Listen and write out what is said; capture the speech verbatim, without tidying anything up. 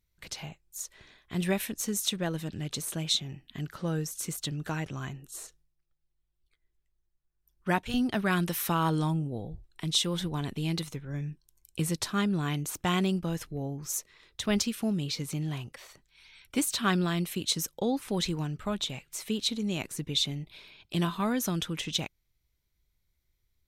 architects, and references to relevant legislation and closed system guidelines. Wrapping around the far long wall and shorter one at the end of the room is a timeline spanning both walls, twenty-four metres in length. This timeline features all forty-one projects featured in the exhibition in a horizontal trajectory